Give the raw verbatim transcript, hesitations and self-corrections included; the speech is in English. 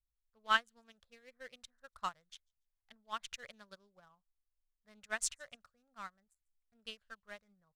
The wise woman carried her into her cottage, and washed her in the little well, then dressed her in clean garments, and gave her bread and milk.